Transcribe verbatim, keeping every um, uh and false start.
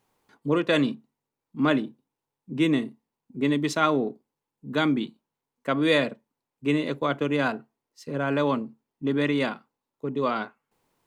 Mauritanie, Mali, Guinée, Guinée-Bissau, Gambie, Cap-Vert, Guinée équatoriale, Sierra Leone, Liberia, Côte d'Ivoire.